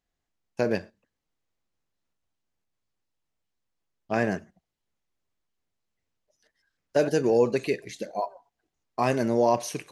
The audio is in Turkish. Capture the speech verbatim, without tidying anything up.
Tabii. Aynen. Tabii tabii oradaki işte a- aynen o absürt